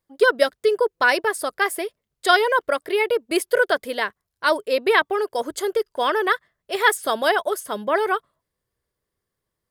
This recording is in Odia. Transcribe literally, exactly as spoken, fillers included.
ଯୋଗ୍ୟ ବ୍ୟକ୍ତିଙ୍କୁ ପାଇବା ସକାଶେ ଚୟନ ପ୍ରକ୍ରିୟାଟି ବିସ୍ତୃତ ଥିଲା, ଆଉ ଏବେ ଆପଣ କହୁଛନ୍ତି କ'ଣ ନା ଏହା ସମୟ ଓ ସମ୍ବଳର